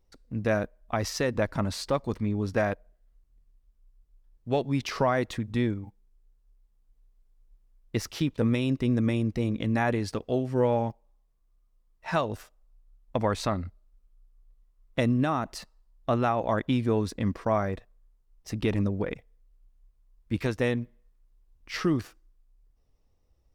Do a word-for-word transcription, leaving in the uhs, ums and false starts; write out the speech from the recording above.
that I said that kind of stuck with me was that what we try to do is keep the main thing, the main thing, and that is the overall health of our son, and not allow our egos and pride to get in the way. Because then truth